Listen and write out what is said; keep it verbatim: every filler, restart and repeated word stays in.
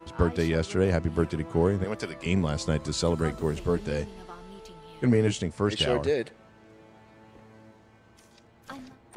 His birthday yesterday. Happy birthday to Corey. They went to the game last night to celebrate Corey's birthday. Gonna be an interesting first hour. They sure did.